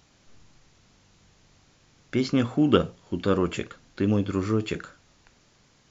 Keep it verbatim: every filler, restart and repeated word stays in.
песня худо хуторочек ты мой дружочек